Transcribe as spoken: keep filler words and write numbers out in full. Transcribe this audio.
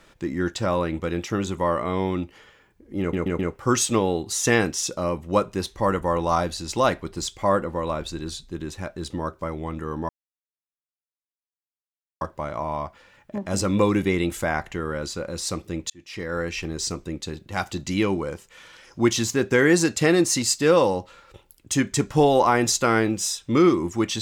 that you're telling, but in terms of our own, you know, you know, you know, personal sense of what this part of our lives is like, what this part of our lives that is that is is marked by wonder or marked marked by awe, mm-hmm. as a motivating factor, as a, as something to cherish, and as something to have to deal with, which is that there is a tendency still to to pull Einstein's move, which is